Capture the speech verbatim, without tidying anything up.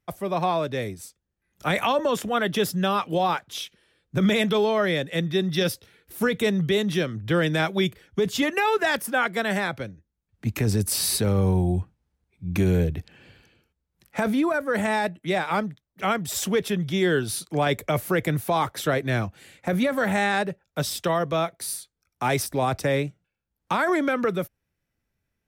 for the holidays. I almost want to just not watch The Mandalorian and then just freaking binge him during that week. But you know that's not going to happen because it's so good. Have you ever had, yeah, I'm I'm switching gears like a freaking fox right now. Have you ever had a Starbucks iced latte? I remember the